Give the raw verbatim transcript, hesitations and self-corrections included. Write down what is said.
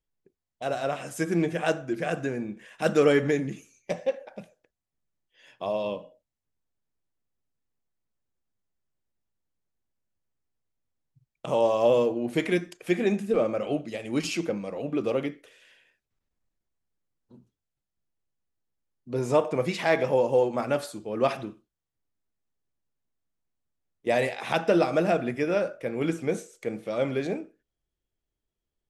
انا انا حسيت ان في حد في حد من حد قريب مني. اه. هو هو وفكره فكره ان انت تبقى مرعوب، يعني وشه كان مرعوب لدرجه. بالظبط، مفيش حاجه، هو هو مع نفسه، هو لوحده. يعني حتى اللي عملها قبل كده كان ويل سميث، كان في ايم ليجند.